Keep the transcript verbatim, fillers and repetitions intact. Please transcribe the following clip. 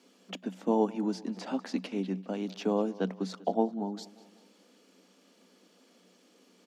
and before he was intoxicated by a joy that was almost